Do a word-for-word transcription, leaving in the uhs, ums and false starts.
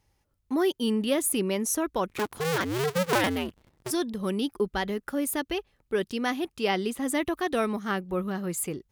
মই ইণ্ডিয়া চিমেণ্টছৰ পত্ৰখন মানি ল'ব পৰা নাই য'ত ধোনীক উপাধ্যক্ষ হিচাপে প্ৰতি মাহে তিয়াল্লিছ হাজাৰ টকা দৰমহা আগবঢ়োৱা হৈছিল।